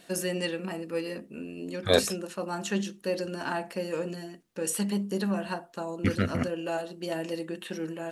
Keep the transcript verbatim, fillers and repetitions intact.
Özenirim hani böyle m, yurt Evet. dışında falan çocuklarını arkaya öne böyle sepetleri var, hatta onların alırlar bir yerlere götürürler.